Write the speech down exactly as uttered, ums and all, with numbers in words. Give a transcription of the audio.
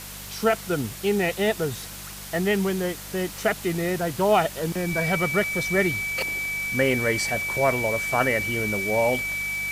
trap them in their antlers, and then when they're, they're trapped in there, they die, and then they have a breakfast ready. Me and Reese have quite a lot of fun out here in the wild.